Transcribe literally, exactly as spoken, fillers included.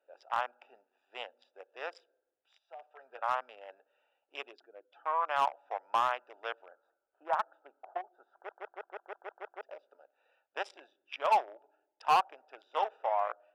Yes, I'm convinced that this suffering that I'm in, it is going to turn out for my deliverance. He actually quotes a scripture in the Testament. This is Job talking to Zophar